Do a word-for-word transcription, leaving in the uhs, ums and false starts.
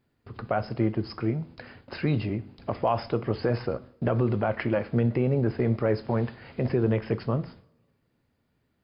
capacity to screen. three G, a faster processor, double the battery life, maintaining the same price point in say the next six months.